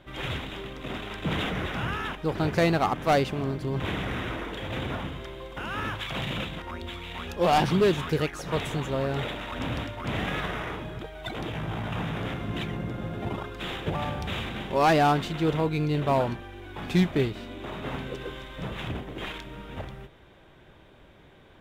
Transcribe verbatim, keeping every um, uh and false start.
Doch dann kleinere Abweichungen und so. Oh, schon wieder die Drecksfotzensäue. Oh ja, und Idiot hau gegen den Baum. Typisch.